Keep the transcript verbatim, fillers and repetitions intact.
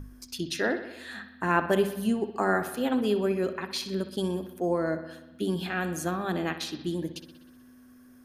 teacher. Uh, but if you are a family where you're actually looking for being hands-on and actually being the teacher,